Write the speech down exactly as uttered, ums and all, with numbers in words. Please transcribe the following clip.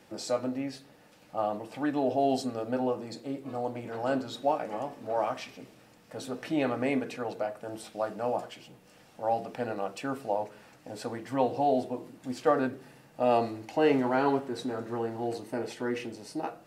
in the seventies. Um, three little holes in the middle of these eight millimeter lenses. Why? Well, more oxygen. Because the P M M A materials back then supplied no oxygen. We're all dependent on tear flow. And so we drilled holes, but we started um, playing around with this now, drilling holes and fenestrations. It's not